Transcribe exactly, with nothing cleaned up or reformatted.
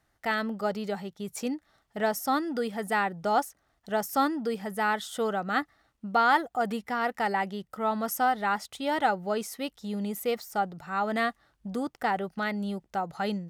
काम गरिरहेकी छिन् र सन् दुई हजार दस र सन् दुई हजार सोह्रमा बाल अधिकारका लागि क्रमशः राष्ट्रिय र वैश्विक युनिसेफ सद्भावना दूतका रूपमा नियुक्त भइन्।